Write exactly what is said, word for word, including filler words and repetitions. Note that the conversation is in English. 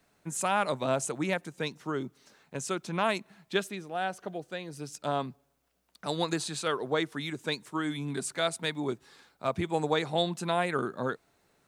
inside of us that we have to think through. And so tonight, just these last couple of things, this, um, I want this just a way for you to think through. You can discuss maybe with uh, people on the way home tonight or, or